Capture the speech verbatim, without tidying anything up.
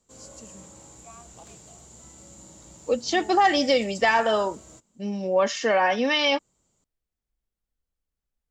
这种。我其实不太理解瑜伽的模式啦，因为